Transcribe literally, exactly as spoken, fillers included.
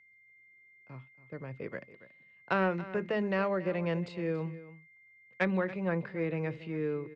Oh, they're my favorite. Um, but then now we're getting into, I'm working on creating a few